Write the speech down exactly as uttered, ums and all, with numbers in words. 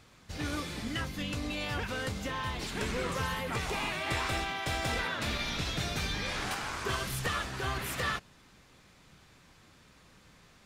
Nothing ever dies, we will rise again. Don't stop, don't stop.